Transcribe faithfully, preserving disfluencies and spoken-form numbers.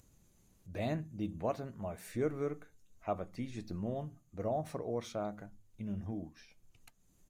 Bern dy't boarten mei fjurwurk hawwe tiisdeitemoarn brân feroarsake yn in hûs.